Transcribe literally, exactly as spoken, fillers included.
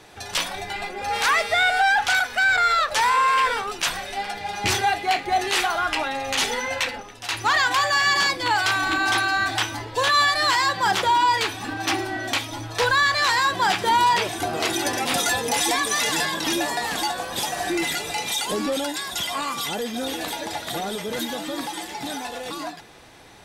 አሪፍ ነው ባሉ በረንዳ